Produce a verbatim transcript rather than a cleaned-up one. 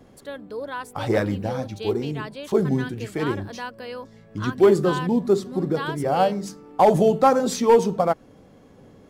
A realidade, porém, foi muito diferente. E depois das lutas purgatoriais, ao voltar ansioso para